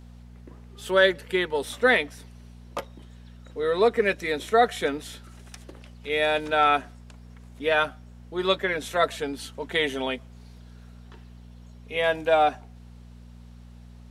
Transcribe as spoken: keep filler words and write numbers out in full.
swagged cable strength, we were looking at the instructions, and uh, yeah, we look at instructions occasionally, and uh,